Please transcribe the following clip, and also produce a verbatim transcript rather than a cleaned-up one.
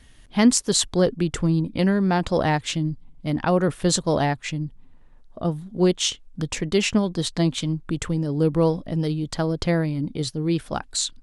Hence the split between inner mental action and outer physical action, of which the traditional distinction between the liberal and the utilitarian is the reflex.